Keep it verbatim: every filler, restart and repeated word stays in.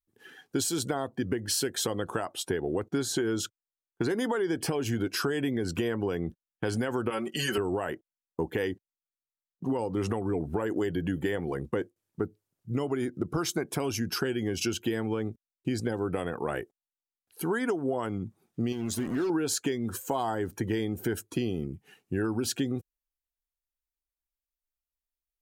This is not the big six on the craps table. What this is, because anybody that tells you that trading is gambling has never done either right, okay? Well, there's no real right way to do gambling, but but nobody, the person that tells you trading is just gambling, he's never done it right. Three to one means that you're risking five to gain fifteen. You're risking